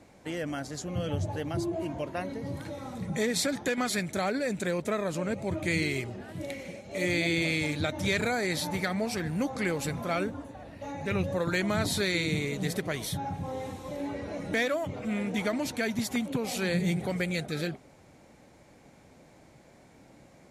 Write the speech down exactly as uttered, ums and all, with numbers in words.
Y además es uno de los temas importantes. Es el tema central, entre otras razones, porque eh, la tierra es, digamos, el núcleo central de los problemas eh, de este país. Pero digamos que hay distintos eh, inconvenientes. El